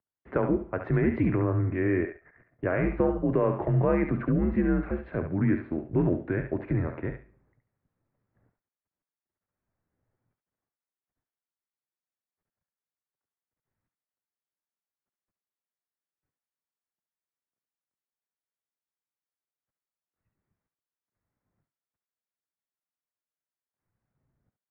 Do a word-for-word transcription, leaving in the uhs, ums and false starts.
자고 아침에 일찍 일어나는 게 야행성보다 건강에 더 좋은지는 사실 잘 모르겠어. 넌 어때? 어떻게 생각해?